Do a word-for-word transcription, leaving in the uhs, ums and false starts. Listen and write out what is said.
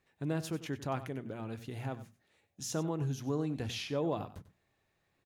And that's what you're talking about. If you have someone who's willing to show up